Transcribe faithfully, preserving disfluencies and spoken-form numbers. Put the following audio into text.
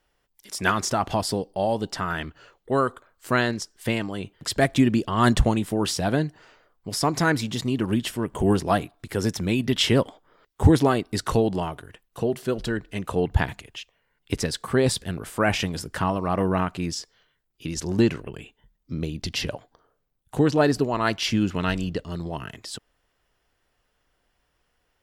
It's nonstop hustle all the time. Work, friends, family, expect you to be on twenty-four seven? Well, sometimes you just need to reach for a Coors Light because it's made to chill. Coors Light is cold lagered, cold filtered, and cold packaged. It's as crisp and refreshing as the Colorado Rockies. It is literally made to chill. Coors Light is the one I choose when I need to unwind. So